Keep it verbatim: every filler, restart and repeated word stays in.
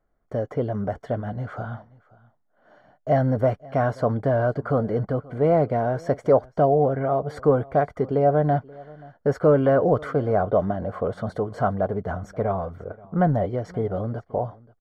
till en bättre människa. En vecka som död kunde inte uppväga sextioåtta år av skurkaktigt leverne. Det skulle åtskilliga av de människor som stod samlade vid hans grav med nöje skriva under på.